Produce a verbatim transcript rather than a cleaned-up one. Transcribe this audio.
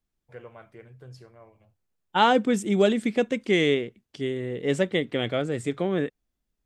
que lo mantiene en tensión a uno. Ay, pues igual y fíjate que, que esa que, que me acabas de decir, ¿cómo me,